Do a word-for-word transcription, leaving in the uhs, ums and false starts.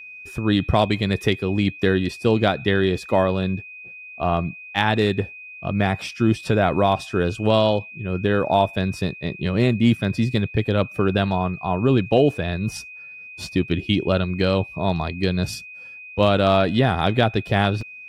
three probably going to take a leap there. You still got Darius Garland, um, added uh, Max Strus to that roster as well. You know, their offense and, and you know and defense, he's going to pick it up for them on on really both ends. Stupid Heat let him go. Oh my goodness. But uh, yeah, I've got the Cavs